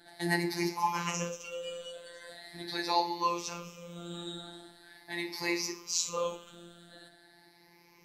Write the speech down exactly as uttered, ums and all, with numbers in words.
And then he plays momentum, and he plays all the lows, and he plays it slow.